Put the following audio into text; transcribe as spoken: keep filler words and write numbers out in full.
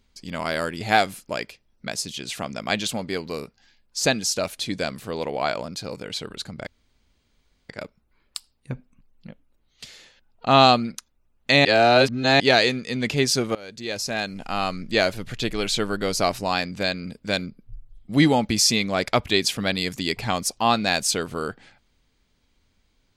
you know, I already have like messages from them. I just won't be able to send stuff to them for a little while until their servers come back, back up. Yep. Yep. Um, and uh, yeah, in, in the case of a D S N, um, yeah, if a particular server goes offline, then then we won't be seeing like updates from any of the accounts on that server